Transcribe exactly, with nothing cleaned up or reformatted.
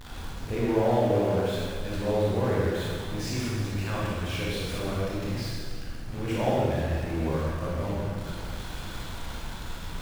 They were all rowers as well as warriors. We see from the account of the ships of Philoctetes, in which all the men who were are bones.